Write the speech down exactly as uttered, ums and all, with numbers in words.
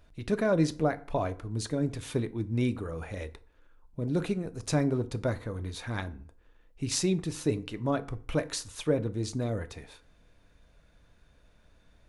He took out his black pipe and was going to fill it with negro head, when looking at the tangle of tobacco in his hand, he seemed to think it might perplex the thread of his narrative.